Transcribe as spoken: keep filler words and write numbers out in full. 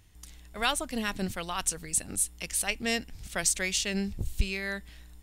Arousal can happen for lots of reasons: excitement, frustration, fear,